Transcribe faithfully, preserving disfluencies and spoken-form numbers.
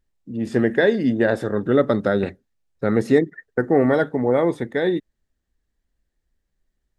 y se me cae y ya se rompió la pantalla. O sea, me siento, está como mal acomodado, se cae